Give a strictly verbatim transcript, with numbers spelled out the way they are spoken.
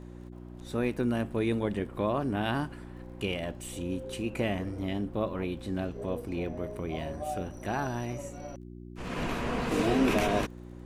So ito na po yung order ko na K F C chicken. Yan po, original po, flavor po yan. So guys, yan guys.